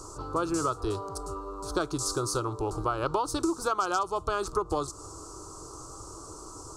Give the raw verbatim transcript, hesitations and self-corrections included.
Pode me bater. Vou ficar aqui descansando um pouco, vai. É bom sempre que eu quiser malhar, eu vou apanhar de propósito.